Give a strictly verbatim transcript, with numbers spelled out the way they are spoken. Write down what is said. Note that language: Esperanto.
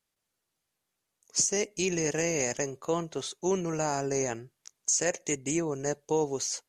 Se ili ree renkontos unu la alian, certe Dio ne povus